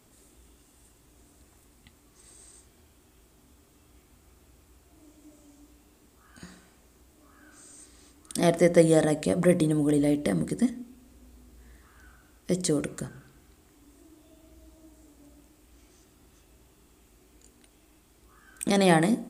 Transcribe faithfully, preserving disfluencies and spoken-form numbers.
നേരത്തെ തയ്യാറാക്കിയ ബ്രെഡിന് മുകളിലായിട്ട് നമുക്കിത് വെച്ച് കൊടുക്കാം. ഇങ്ങനെയാണ്